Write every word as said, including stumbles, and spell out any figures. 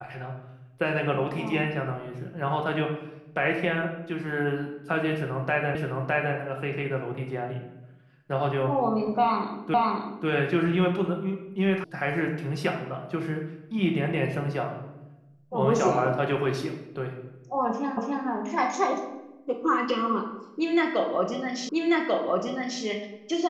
摆的，在那个楼梯间相当于是，然后他就白天就是他就只能待在只能待在那个黑黑的楼梯间里，然后就哦，我明白。对，就是因为不能因因为它还是挺响的，就是一点点声响，我们我不行。小孩儿他就会醒，对。哦，天呐天呐，太太太夸张了！因为那狗狗真的是，因为那狗狗真的是，就算